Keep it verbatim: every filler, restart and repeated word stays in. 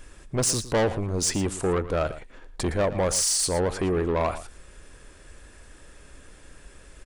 Missus Bolton is here for a day, to help my solitary life.